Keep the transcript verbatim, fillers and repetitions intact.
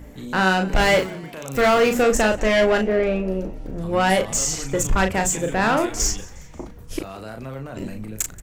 Um, but for all you folks out there wondering what this podcast is about,